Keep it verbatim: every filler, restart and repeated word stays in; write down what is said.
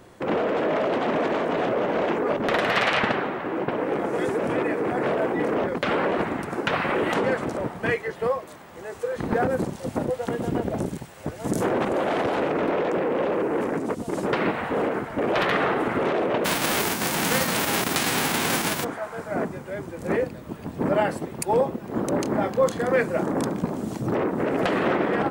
Μέγιστο είναι τρεις χιλιάδες οκτακόσια πενήντα μέτρα. μέτρα και το εμ τζι τρία, δραστικό οκτακόσια μέτρα.